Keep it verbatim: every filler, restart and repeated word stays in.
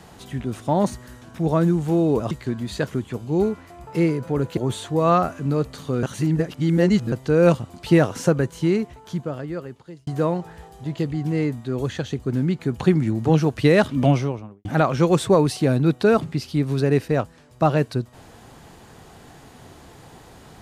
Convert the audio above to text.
l'Institut de France pour un nouveau article du Cercle Turgot et pour lequel on reçoit notre humanisateur Pierre Sabatier, qui par ailleurs est président du cabinet de recherche économique PrimView. Bonjour Pierre. Bonjour Jean-Louis. Alors je reçois aussi un auteur puisque vous allez faire paraître